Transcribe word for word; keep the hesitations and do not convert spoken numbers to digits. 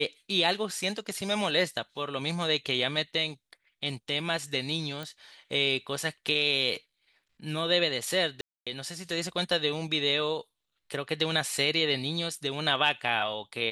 E- Y algo siento que sí me molesta, por lo mismo de que ya meten en temas de niños eh, cosas que no debe de ser. De- no sé si te diste cuenta de un video, creo que es de una serie de niños de una vaca o que